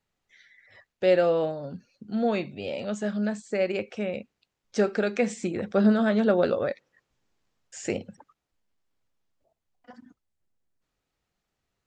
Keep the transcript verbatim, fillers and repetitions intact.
pero muy bien. O sea, es una serie que yo creo que sí, después de unos años lo vuelvo a ver. Sí.